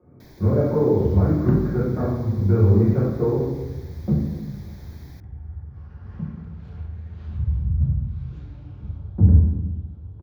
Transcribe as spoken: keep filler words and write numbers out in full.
No jako malý kluk jsem tam byl hodně často.